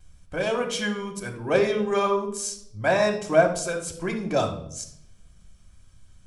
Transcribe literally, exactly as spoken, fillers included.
parachutes and railroads, man traps and spring guns.